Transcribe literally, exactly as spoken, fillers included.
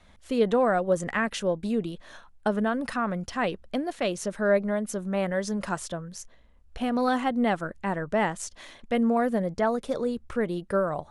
Theodora was an actual beauty, of an uncommon type, in the face of her ignorance of manners and customs. Pamela had never, at her best, been more than a delicately pretty girl.